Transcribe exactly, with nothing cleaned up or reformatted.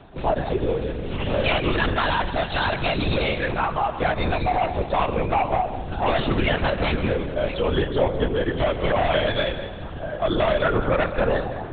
Number आठ सौ चार के लिए नंबर आठ सौ चार बहुत शुक्रिया सर, थैंक यू। चौधरी चौक के मेरी बात है, अल्लाह इन्हें करे।